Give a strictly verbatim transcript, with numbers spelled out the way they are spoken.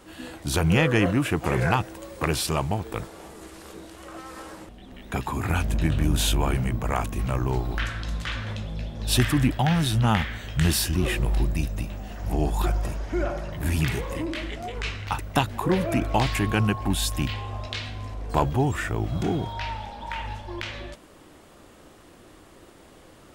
Za njega je bil še premlad, preslaboten. Kako rad bi bil s svojimi brati na lovu. Se tudi on zna neslišno hoditi, vohati, videti. A ta kruti oče ga ne pusti. Pa bo šel, bo.